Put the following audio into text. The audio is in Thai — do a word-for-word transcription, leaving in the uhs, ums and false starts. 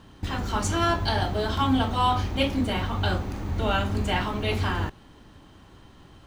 ค่ะขอทราบเบอร์ห้องแล้วก็เลขกุญแจห้องตัวกุญแจห้องด้วยค่ะ